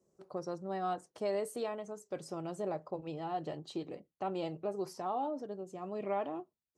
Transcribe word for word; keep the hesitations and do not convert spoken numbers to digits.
cosas nuevas. ¿Qué decían esas personas de la comida allá en Chile? ¿También les gustaba o se les hacía muy rara?